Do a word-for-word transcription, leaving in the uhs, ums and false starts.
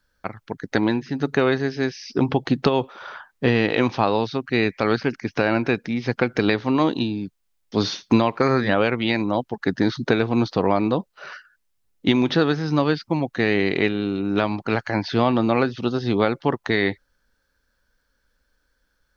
porque también siento que a veces es un poquito eh, enfadoso que tal vez el que está delante de ti saca el teléfono y pues no alcanzas ni a ver bien, ¿no? Porque tienes un teléfono estorbando y muchas veces no ves como que el, la, la canción o no la disfrutas igual porque